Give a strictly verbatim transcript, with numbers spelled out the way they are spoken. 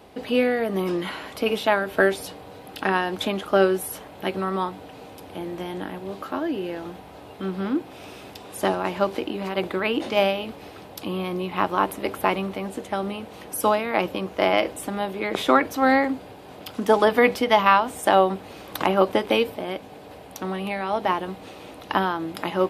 Up here and then take a shower first, um, change clothes like normal, and then I will call you. Mm-hmm. So I hope that you had a great day and you have lots of exciting things to tell me. Sawyer, I think that some of your shorts were delivered to the house, so I hope that they fit. I want to hear all about them. Um, I hope